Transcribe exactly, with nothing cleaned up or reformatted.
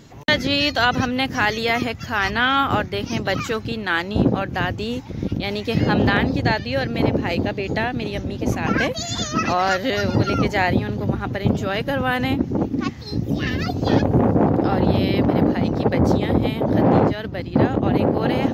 जी तो अब हमने खा लिया है खाना और देखें बच्चों की नानी और दादी यानी कि हमदान की दादी और मेरे भाई का बेटा मेरी अम्मी के साथ है और वो लेके जा रही हैं उनको वहाँ पर एंजॉय करवाने। और ये मेरे भाई की बच्चियाँ हैं खदीजा और बरीरा और एक और है